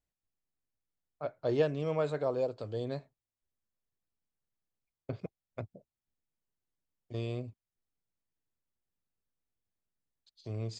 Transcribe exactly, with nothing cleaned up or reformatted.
A- Aí anima mais a galera também, né? Sim, sim,